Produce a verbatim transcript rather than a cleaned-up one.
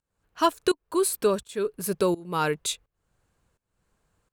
ہفتُک کُس دۄہ چھُ زٕتووُہ مارچ؟